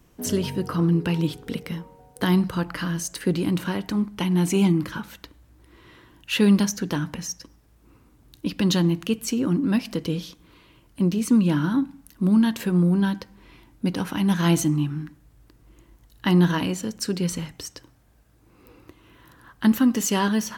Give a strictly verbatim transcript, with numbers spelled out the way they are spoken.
Herzlich willkommen bei Lichtblicke, dein Podcast für die Entfaltung deiner Seelenkraft. Schön, dass du da bist. Ich bin Jeanette Gizzi und möchte dich in diesem Jahr Monat für Monat mit auf eine Reise nehmen. Eine Reise zu dir selbst. Anfang des Jahres